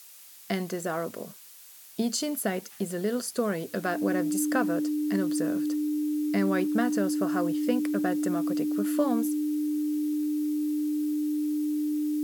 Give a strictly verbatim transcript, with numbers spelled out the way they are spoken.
and desirable. Each insight is a little story about what I've discovered and observed, and why it matters for how we think about democratic reforms